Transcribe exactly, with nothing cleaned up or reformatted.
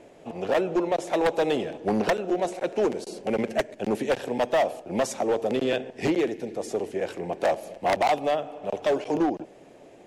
نغلبوا المصلحة الوطنية ونغلبوا مصلحة تونس. وانا متأكد انه في اخر المطاف المصلحة الوطنية هي اللي تنتصر في اخر المطاف. مع بعضنا نلقاو الحلول.